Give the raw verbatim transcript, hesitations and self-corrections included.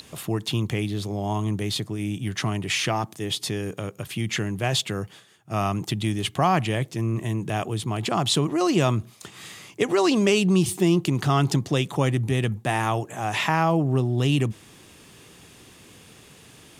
fourteen pages long, and basically you're trying to shop this to a, a future investor um, to do this project, and and that was my job. So it really um it really made me think and contemplate quite a bit about uh, how relatable